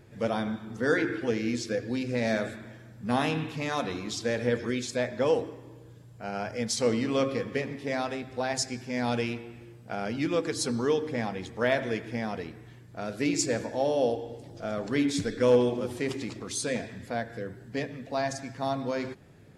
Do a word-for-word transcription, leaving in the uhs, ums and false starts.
But I'm very pleased that we have nine counties that have reached that goal. Uh, and so you look at Benton County, Pulaski County, uh, you look at some rural counties, Bradley County. Uh, these have all uh, reached the goal of fifty percent. In fact, they're Benton, Pulaski, Conway,